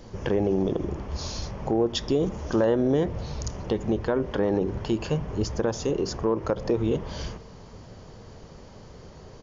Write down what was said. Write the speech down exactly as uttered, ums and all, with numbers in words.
Training मिलेगी, coach के claim में टेक्निकल ट्रेनिंग। ठीक है, इस तरह से स्क्रॉल करते हुए